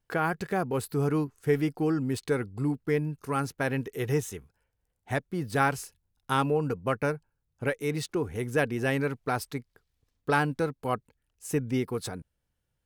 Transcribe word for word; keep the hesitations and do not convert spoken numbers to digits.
कार्टका वस्तुहरू Fevicol mister glue pain transparent adhesive, happy jars almond butter र Aristo hexa designer plastic planter पट सिद्धिएको छन्।